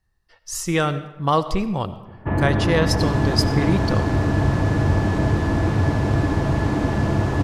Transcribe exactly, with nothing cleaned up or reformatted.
sian maltimon kaj ĉeeston de spirito.